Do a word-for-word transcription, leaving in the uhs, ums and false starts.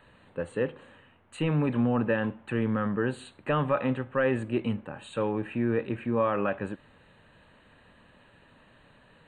That's it. Team with more than three members. Canva Enterprise get in touch. So if you if you are like a